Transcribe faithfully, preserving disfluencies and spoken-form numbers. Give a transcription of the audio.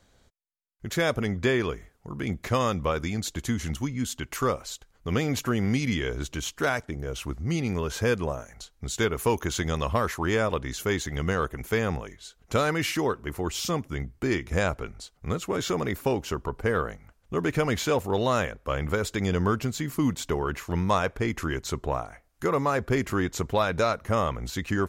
It's happening daily. We're being conned by the institutions we used to trust. The mainstream media is distracting us with meaningless headlines instead of focusing on the harsh realities facing American families. Time is short before something big happens, and that's why so many folks are preparing. They're becoming self-reliant by investing in emergency food storage from My Patriot Supply. Go to my patriot supply dot com and secure